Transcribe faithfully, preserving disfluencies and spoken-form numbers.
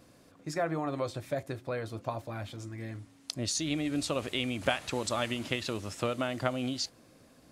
He's got to be one of the most effective players with pop flashes in the game. And you see him even sort of aiming back towards Ivy in case of the third man coming. He's